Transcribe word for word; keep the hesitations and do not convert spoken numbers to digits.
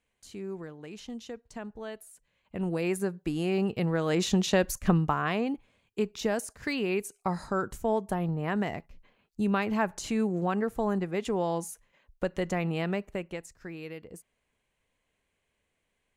to relationship templates and ways of being in relationships combine, it just creates a hurtful dynamic. You might have two wonderful individuals, but the dynamic that gets created is